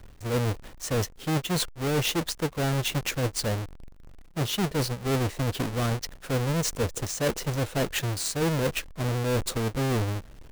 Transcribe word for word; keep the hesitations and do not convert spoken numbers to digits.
Lynn says he just worships the ground she treads on, and she doesn't really think it right for a minister to set his affections so much on a mortal being.